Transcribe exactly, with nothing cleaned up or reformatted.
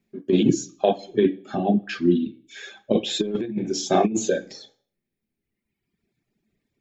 the base of a palm tree, observing the sunset.